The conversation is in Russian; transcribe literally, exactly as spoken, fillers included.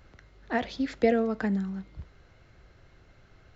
архив первого канала